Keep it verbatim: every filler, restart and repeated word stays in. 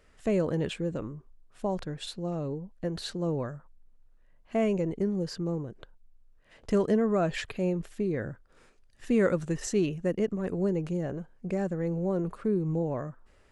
fail in its rhythm, falter slow and slower, hang an endless moment, till in a rush came fear, fear of the sea, that it might win again, gathering one crew more,